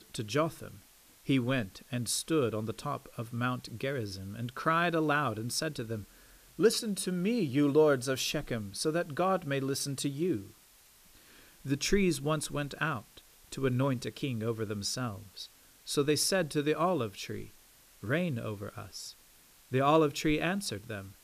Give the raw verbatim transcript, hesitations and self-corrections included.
to Jotham, he went and stood on the top of Mount Gerizim, and cried aloud, and said to them, Listen to me, you lords of Shechem, so that God may listen to you. The trees once went out to anoint a king over themselves. So they said to the olive tree, Reign over us. The olive tree answered them,